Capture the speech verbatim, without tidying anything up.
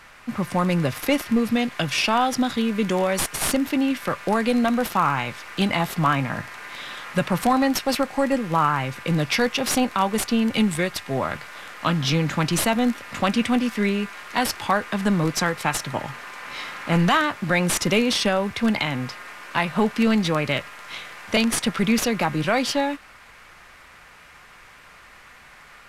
performing the fifth movement of Charles-Marie Widor's Symphony for Organ Number five in F minor. The performance was recorded live in the Church of Saint Augustine in Würzburg on June twenty-seventh, twenty twenty-three, as part of the Mozart Festival. And that brings today's show to an end. I hope you enjoyed it. Thanks to producer Gabi Reucher,